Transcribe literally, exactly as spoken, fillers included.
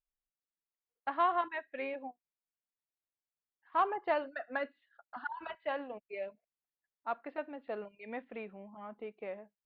हाँ हाँ, मैं फ्री हूँ। हाँ मैं चल मैं, मैं हाँ मैं चल लूंगी अब। आपके साथ मैं चल लूंगी, मैं फ्री हूँ, हाँ ठीक है।